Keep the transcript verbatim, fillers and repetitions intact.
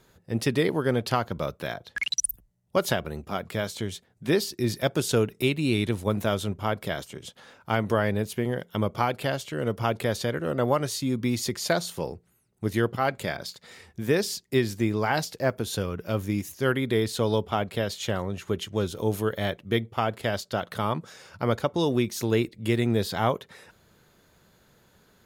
And today we're going to talk about that. What's happening, podcasters? This is episode eighty-eight of one thousand Podcasters. I'm Brian Itzbinger. I'm a podcaster and a podcast editor, and I want to see you be successful with your podcast. This is the last episode of the thirty-day solo podcast challenge, which was over at big podcast dot com. I'm a couple of weeks late getting this out.